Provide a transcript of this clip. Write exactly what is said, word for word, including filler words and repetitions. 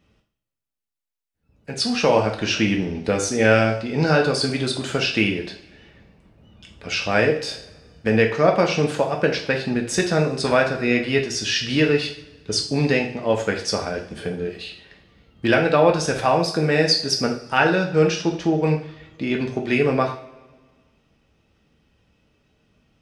Ein Zuschauer hat geschrieben, dass er die Inhalte aus den Videos gut versteht. Er schreibt, wenn der Körper schon vorab entsprechend mit Zittern und so weiter reagiert, ist es schwierig, das Umdenken aufrechtzuerhalten, finde ich. Wie lange dauert es erfahrungsgemäß, bis man alle Hirnstrukturen, die eben Probleme machen,